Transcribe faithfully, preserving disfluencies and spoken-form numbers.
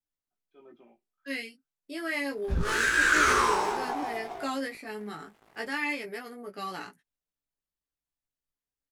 就那种。对，因为我们附近有一个特别高的山嘛，啊，当然也没有那么高啦。